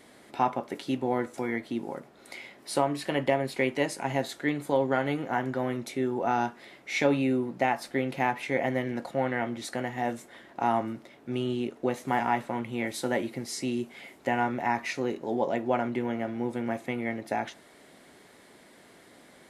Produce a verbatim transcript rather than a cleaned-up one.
pop up the keyboard for your keyboard. So I'm just going to demonstrate this. I have ScreenFlow running. I'm going to uh, show you that screen capture, and then in the corner I'm just going to have um, me with my iPhone here so that you can see that I'm actually, what, like what I'm doing. I'm moving my finger and it's actually